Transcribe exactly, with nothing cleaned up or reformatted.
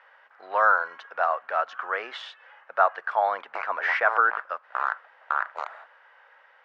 learned about God's grace, about the calling to become a shepherd of...